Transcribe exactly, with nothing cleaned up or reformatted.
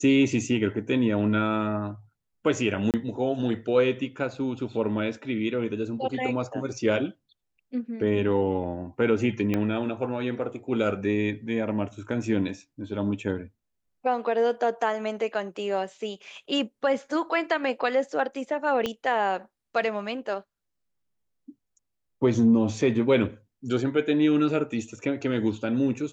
Sí, sí, sí, creo que tenía una, pues sí, era muy, como muy poética su, su forma de escribir, ahorita ya es un poquito más Correcto. comercial, Ujú. pero, pero sí, tenía una, una forma bien particular de, de armar sus canciones, eso era muy chévere. Concuerdo totalmente contigo, sí. Y pues tú cuéntame, ¿cuál es tu artista favorita por el momento? Pues no sé, yo, bueno, yo siempre he tenido unos artistas que, que me gustan mucho,